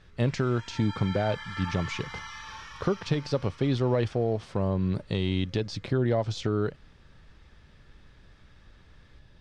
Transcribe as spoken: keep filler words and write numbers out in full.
Enter to combat the jump ship. Kirk takes up a phaser rifle from a dead security officer